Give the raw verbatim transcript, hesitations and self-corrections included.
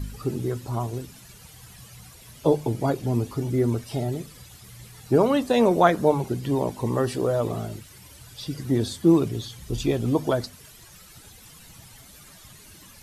couldn't be a pilot. Oh, a white woman couldn't be a mechanic. The only thing a white woman could do on a commercial airline, she could be a stewardess, but she had to look like